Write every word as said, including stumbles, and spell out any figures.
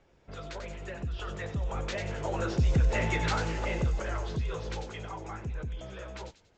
On the sneakers, that get hot, and the barrel still smoking. All my enemies left.